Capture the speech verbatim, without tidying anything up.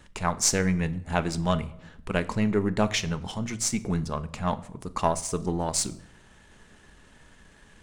Count Seringman didn't have his money, but I claimed a reduction of one hundred sequins on account of the costs of the lawsuit.